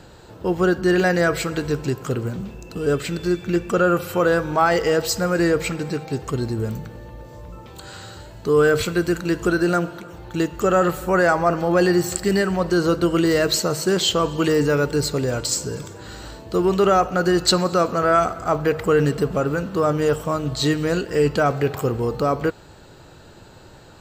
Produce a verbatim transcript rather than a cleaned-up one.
উপরে থ্রি লাইনে অপশনটিতে ক্লিক করবেন। তো এই অপশনটিতে ক্লিক করার পরে মাই অ্যাপস নামের এই অপশনটিতে ক্লিক করে দিবেন। তো এই অপশনটিতে ক্লিক করে দিলাম। ক্লিক করার পরে আমার মোবাইলের স্ক্রিনের মধ্যে যতগুলি অ্যাপস আছে সবগুলি এই জায়গাতে চলে আসছে। তো বন্ধুরা আপনাদের ইচ্ছা মতো আপনারা আপডেট করে নিতে পারবেন। তো আমি এখন জিমেল এইটা আপডেট করব। তো আপডেট